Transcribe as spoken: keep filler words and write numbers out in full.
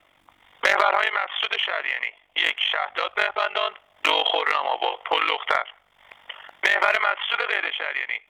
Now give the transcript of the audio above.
محورهای مقصود شهریانی: یک شهداد مهبندان، دو خرم آباد پل لختر. محور مقصود غیر شهریانی: